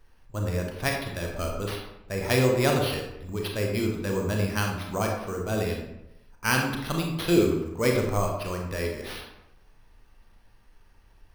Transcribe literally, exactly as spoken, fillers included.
When they had effected their purpose, they hailed the other ship, in which they knew that there were many hands ripe for rebellion, and, coming to, the greater part joined Davis.